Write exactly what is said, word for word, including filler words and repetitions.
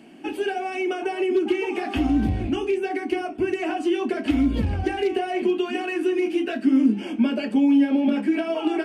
奴らは未だに無計画、乃木坂カップで恥をかく、やりたいことやれずに帰宅、また今夜も枕を濡ら